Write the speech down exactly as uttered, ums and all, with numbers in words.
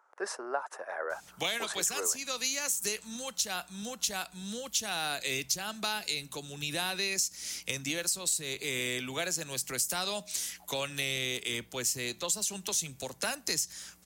This latter error. Bueno, pues han sido días de mucha, mucha, mucha eh, chamba en comunidades, en diversos eh, eh, lugares de nuestro estado, con eh, eh, pues eh, dos asuntos importantes.